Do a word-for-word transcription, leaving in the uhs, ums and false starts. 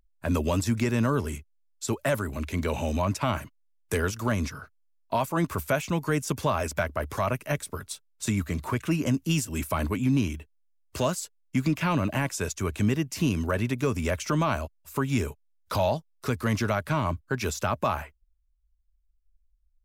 and the ones who get in early so everyone can go home on time. There's Grainger, offering professional-grade supplies backed by product experts so you can quickly and easily find what you need. Plus, you can count on access to a committed team ready to go the extra mile for you. Call, click Grainger dot com, or just stop by.